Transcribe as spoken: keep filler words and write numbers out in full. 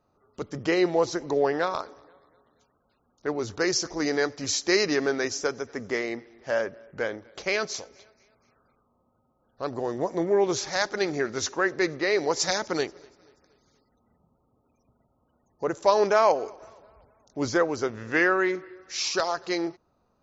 but the game wasn't going on. It was basically an empty stadium, and they said that the game had been canceled. I'm going, what in the world is happening here? This great big game, what's happening? What I found out was there was a very shocking